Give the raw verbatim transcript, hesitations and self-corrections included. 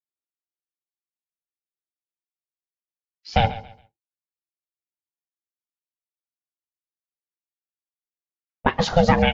Sì, ma scusami,